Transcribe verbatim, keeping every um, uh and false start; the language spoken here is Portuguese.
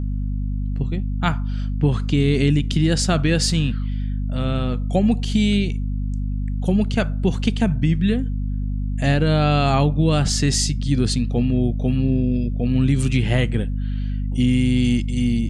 Por quê? Ah, porque ele queria saber, assim, uh, como que... Como que a... Por que que a Bíblia era algo a ser seguido, assim, como, como, como um livro de regra. E,